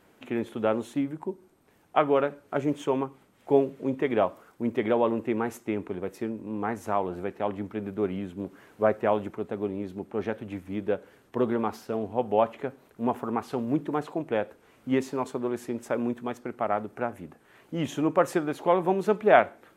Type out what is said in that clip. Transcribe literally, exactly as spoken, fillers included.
querendo estudar no cívico, agora a gente soma com o integral. O integral, o aluno tem mais tempo, ele vai ter mais aulas, ele vai ter aula de empreendedorismo, vai ter aula de protagonismo, projeto de vida, programação, robótica, uma formação muito mais completa. E esse nosso adolescente sai muito mais preparado para a vida. Isso, no parceiro da escola, vamos ampliar.